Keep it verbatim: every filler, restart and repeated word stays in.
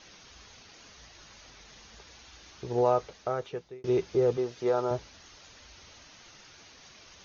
Влад А четыре и обезьяна.